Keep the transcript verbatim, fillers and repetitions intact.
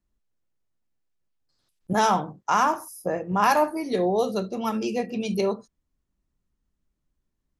Não, af, é maravilhoso. Eu tenho uma amiga que me deu.